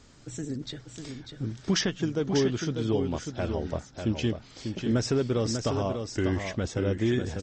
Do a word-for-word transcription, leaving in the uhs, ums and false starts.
Sizince, sizince. Bu şəkildə qoyuluşu düz olmaz hər halda. Çünki məsələ biraz daha böyük məsələdir.